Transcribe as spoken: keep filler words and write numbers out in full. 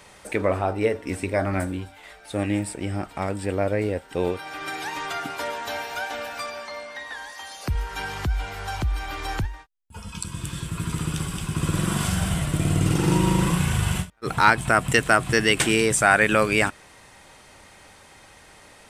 के बढ़ा दिया है, इसी कारण अभी सोनी यहाँ आग जला रही है। तो आग तापते तापते देखिए सारे लोग यहाँ